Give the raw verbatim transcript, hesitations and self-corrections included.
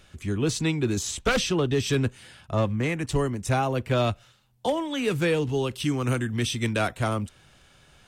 If you're listening to this special edition of Mandatory Metallica, only available at Q one hundred Michigan dot com.